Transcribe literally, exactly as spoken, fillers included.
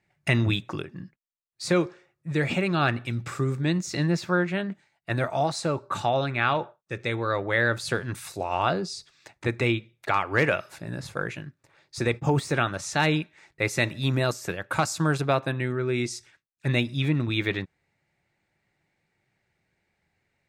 and wheat gluten. So they're hitting on improvements in this version, and they're also calling out that they were aware of certain flaws that they got rid of in this version. So they posted on the site, they send emails to their customers about the new release, and they even weave it in.